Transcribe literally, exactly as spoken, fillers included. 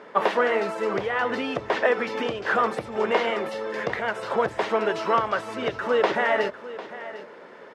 My friends, in reality, everything comes to an end. Consequences from the drama, see a clear pattern.